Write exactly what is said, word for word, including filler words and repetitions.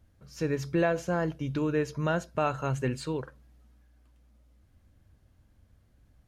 Se desplaza a altitudes más bajas del sur.